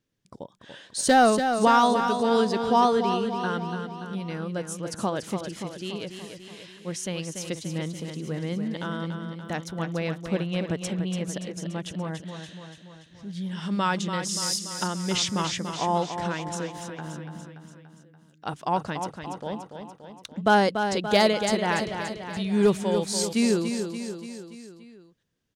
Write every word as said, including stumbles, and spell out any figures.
goal. So, so while, while the goal is equality, um, um, you know, let's let's call it fifty-fifty. If we're saying it's fifty men, fifty women, um, that's one way of putting it. But to me, it's it's a much more you know, homogenous um, mishmash of all kinds of. Um, of all kinds of people, but to get it to that beautiful stew,